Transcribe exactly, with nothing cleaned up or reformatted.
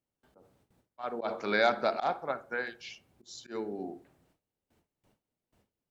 para o atleta através do seu